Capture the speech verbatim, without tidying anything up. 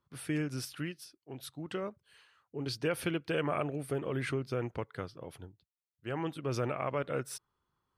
Befehl The Streets und Scooter und ist der Philipp, der immer anruft, wenn Olli Schulz seinen Podcast aufnimmt. Wir haben uns über seine Arbeit als